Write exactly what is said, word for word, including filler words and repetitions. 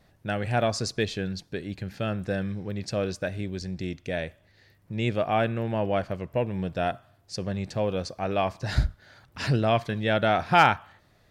Now, we had our suspicions, but he confirmed them when he told us that he was indeed gay. Neither I nor my wife have a problem with that, so when he told us, I laughed I laughed and yelled out, "Ha!